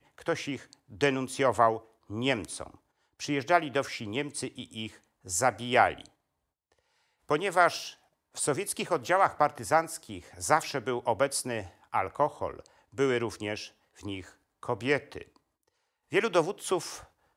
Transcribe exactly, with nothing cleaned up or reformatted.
Ktoś ich denuncjował Niemcom. Przyjeżdżali do wsi Niemcy i ich zabijali. Ponieważ w sowieckich oddziałach partyzanckich zawsze był obecny alkohol, były również w nich kobiety. Wielu dowódców